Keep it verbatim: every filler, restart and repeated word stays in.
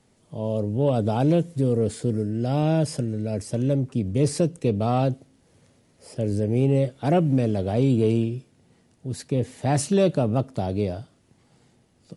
और वो अदालत जो रसूलुल्लाह सल्लल्लाहु अलैहि वसल्लम की बेइज्जत के बाद सरज़मीन अरब में लगाई गई, उसके फ़ैसले का वक्त आ गया तो